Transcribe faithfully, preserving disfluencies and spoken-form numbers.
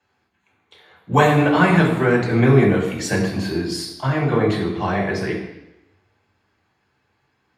When I have read a million of these sentences, I am going to apply as a